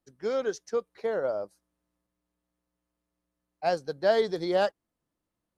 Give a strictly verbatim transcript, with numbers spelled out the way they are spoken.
as good as took care of as the day that he actually